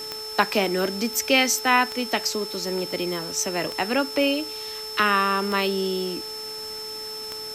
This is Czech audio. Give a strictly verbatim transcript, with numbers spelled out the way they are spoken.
také nordické státy, tak jsou to země tedy na severu Evropy a mají